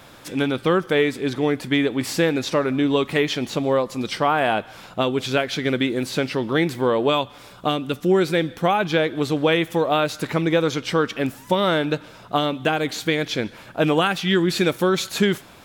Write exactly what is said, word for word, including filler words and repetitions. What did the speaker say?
And then the third phase is going to be that we send and start a new location somewhere else in the Triad, uh, which is actually going to be in central Greensboro. Well, um, the For His Name Project was a way for us to come together as a church and fund um, that expansion. In the last year, we've seen the first two